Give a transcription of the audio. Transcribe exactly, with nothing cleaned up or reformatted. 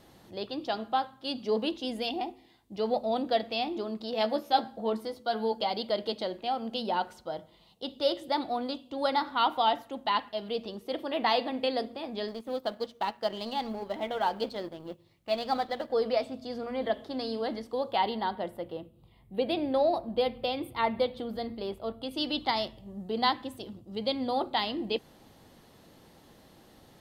लेकिन चंगपा की जो भी चीज़ें हैं जो वो ओन करते हैं, जो उनकी है, वो सब हॉर्सेस पर वो कैरी करके चलते हैं और उनके याक्स पर। It takes them only to and half hours to pack everything. सिर्फ उन्हें ढाई घंटे लगते हैं, जल्दी से वो सब कुछ पैक कर लेंगे एंड मूव अहेड और आगे चल देंगे। कहने का मतलब है कोई भी ऐसी चीज़ उन्होंने रखी नहीं हुआ है जिसको वो कैरी ना कर सके। With in no there tense eight there chosen place, और किसी भी टाइम बिना किसी with in no time they